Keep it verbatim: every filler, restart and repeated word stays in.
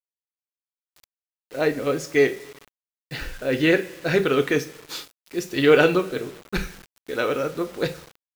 Ay, no, es que ayer... Ay, perdón que, que esté llorando, pero que la verdad no puedo.